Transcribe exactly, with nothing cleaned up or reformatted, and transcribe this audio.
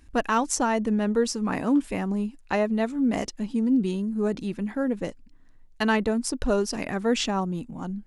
But outside the members of my own family, I have never met a human being who had even heard of it, and I don't suppose I ever shall meet one.